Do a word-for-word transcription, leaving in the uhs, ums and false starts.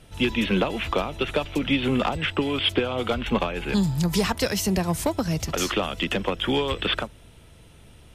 ihr diesen Lauf gab, das gab so diesen Anstoß der ganzen Reise. Wie habt ihr euch denn darauf vorbereitet? Also klar, die Temperatur, das kann